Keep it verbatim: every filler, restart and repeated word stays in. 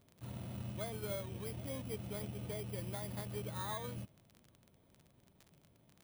Well, uh, we think it's going to take uh, nine hundred hours.